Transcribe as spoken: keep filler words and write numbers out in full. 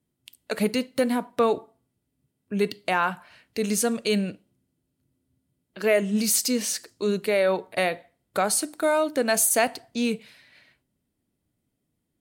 okay, det den her bog lidt er, det er ligesom en realistisk udgave af Gossip Girl. Den er sat i